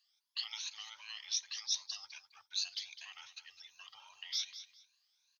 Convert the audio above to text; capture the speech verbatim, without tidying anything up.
Kenneth Murray is the Council Delegate representing N F in the Labour Nation.